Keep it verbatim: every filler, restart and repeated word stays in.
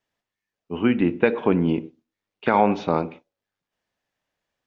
Rue des Tacreniers, quarante-cinq,